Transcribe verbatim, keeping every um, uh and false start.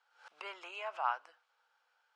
Beleavad